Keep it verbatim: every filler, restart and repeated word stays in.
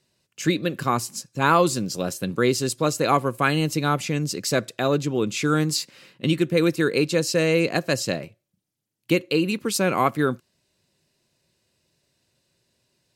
Treatment costs thousands less than braces, plus they offer financing options, accept eligible insurance, and you could pay with your H S A, F S A. Get eighty percent off your